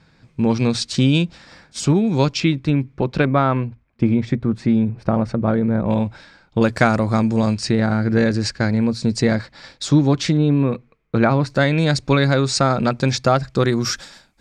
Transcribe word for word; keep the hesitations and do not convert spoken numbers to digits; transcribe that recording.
možností sú voči tým potrebám tých inštitúcií, stále sa bavíme o lekároch, ambulanciách, dé es eskách, nemocniciach, sú voči ním ľahostajní a spoliehajú sa na ten štát, ktorý už